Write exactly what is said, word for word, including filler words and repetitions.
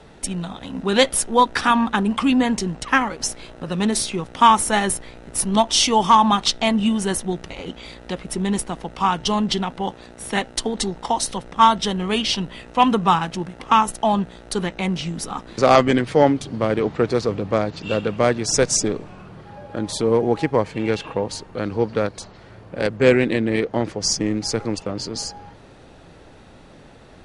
With it will come an increment in tariffs, but the Ministry of Power says it's not sure how much end users will pay. Deputy Minister for Power John Jinapor said total cost of power generation from the barge will be passed on to the end user. So I've been informed by the operators of the barge that the barge is set sail, and so we'll keep our fingers crossed and hope that uh, bearing any unforeseen circumstances,